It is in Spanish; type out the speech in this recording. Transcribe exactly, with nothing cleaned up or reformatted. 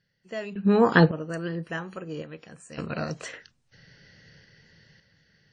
Ya mismo a cortarle el plan porque ya me cansé, en verdad.